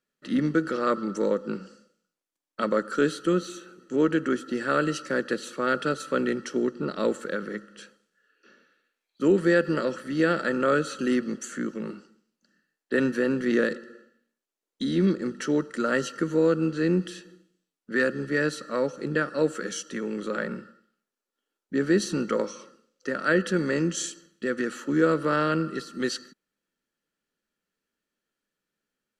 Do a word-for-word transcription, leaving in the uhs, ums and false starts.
mit ihm begraben worden. Aber Christus wurde durch die Herrlichkeit des Vaters von den Toten auferweckt. So werden auch wir ein neues Leben führen. Denn wenn wir ihm im Tod gleich geworden sind, werden wir es auch in der Auferstehung sein. Wir wissen doch, der alte Mensch, der wir früher waren, ist missgegangen.